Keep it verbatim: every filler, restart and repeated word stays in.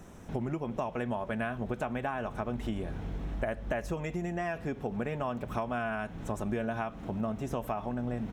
ผมไม่รู้ผมตอบอะไรหมอไปนะผมก็จำไม่ได้หรอกครับบางทีอ่ะแต่แต่ช่วงนี้ที่แน่ๆคือผมไม่ได้นอนกับเขามา สองสาม เดือนแล้วครับผมนอนที่โซฟาห้องนั่งเล่น